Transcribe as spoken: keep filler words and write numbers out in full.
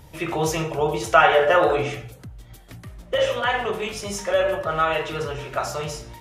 ficou sem clube e está aí até hoje. Deixa um like no vídeo, se inscreve no canal e ativa as notificações.